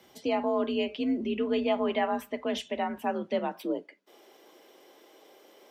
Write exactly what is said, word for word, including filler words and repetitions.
Garestiago horiekin diru gehiago irabazteko esperantza dute batzuek.